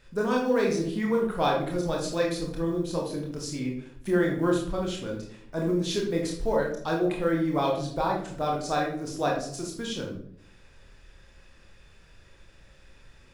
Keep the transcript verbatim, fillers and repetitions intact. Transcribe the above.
Then I will raise a hue and cry because my slaves have thrown themselves into the sea, fearing worse punishment, and when the ship makes port, I will carry you out as baggage without exciting the slightest suspicion.